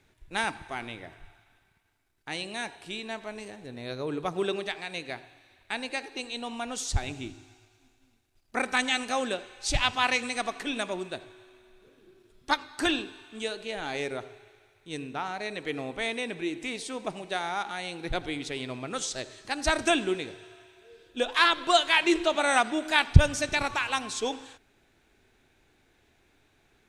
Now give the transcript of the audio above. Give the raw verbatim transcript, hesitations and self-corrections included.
Napa nika? Aing ngagi napa nika? Jenenge kau lupa kula ngucak nika. Anika keting inom manusia iki. Pertanyaan kau le, siapa reng nika pegel napa punten? Pegel njek ki air. Yentare ne penopene ne beri tisu pangucak aing ria bisa inom manusia. Kan sardel lu nika. Le abe kak dinto para rabu kadang secara tak langsung